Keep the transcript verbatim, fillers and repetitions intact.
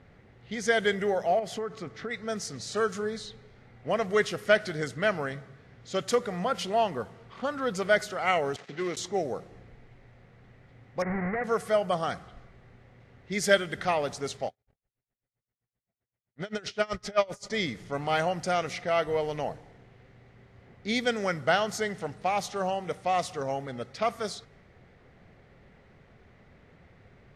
He's had to endure all sorts of treatments and surgeries, one of which affected his memory, so it took him much longer, hundreds of extra hours, to do his schoolwork. But he never fell behind. He's headed to college this fall. And then there's Chantel Steve from my hometown of Chicago, Illinois. Even when bouncing from foster home to foster home in the toughest